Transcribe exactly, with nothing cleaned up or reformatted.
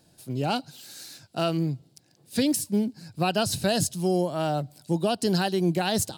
Ja? Ähm, Pfingsten war das Fest, wo, äh, wo Gott den Heiligen Geist